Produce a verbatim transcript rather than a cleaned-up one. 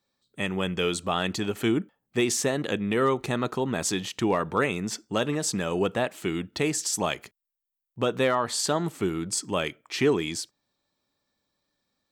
And when those bind to the food, they send a neurochemical message to our brains letting us know what that food tastes like. But there are some foods, like chilies,